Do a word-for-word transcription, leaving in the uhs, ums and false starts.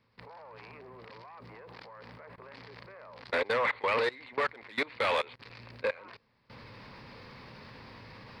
who's a lobbyist for a special interest bill. I know. Well, he's working for you fellas.